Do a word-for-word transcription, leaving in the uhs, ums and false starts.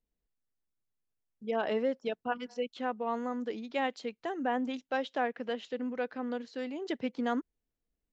Ya, evet, yapay zekâ bu anlamda iyi gerçekten. Ben de ilk başta arkadaşlarım bu rakamları söyleyince pek inan